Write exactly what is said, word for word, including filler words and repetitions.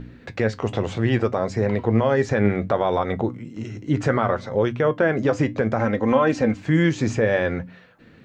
keskustelussa viitataan siihen niin kuin naisen tavallaan niin kuin itsemääräämisen oikeuteen ja sitten tähän niin kuin naisen fyysiseen